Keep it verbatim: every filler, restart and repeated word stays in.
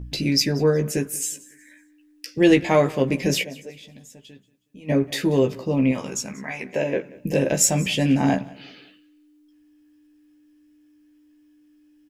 to use your words, it's really powerful because translation is such a, you know, tool of colonialism, right? The the assumption that